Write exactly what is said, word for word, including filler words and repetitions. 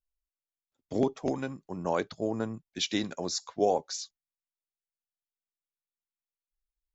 Protonen und Neutronen bestehen aus Quarks.